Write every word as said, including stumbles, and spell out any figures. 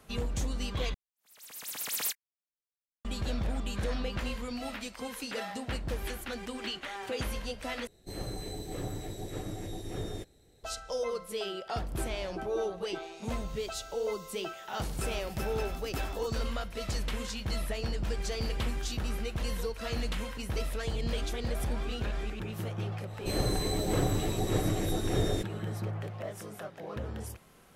You truly back and booty. Don't make me remove your kofi. I do it cause it's my duty. Crazy and kinda all day, uptown, Broadway, rude bitch all day, uptown, Broadway. All of my bitches bougie, designer, vagina, coochie. These niggas all kinda groupies, they flying, they tryna scoop me. Reefer in comparison, with the bezels I bought on the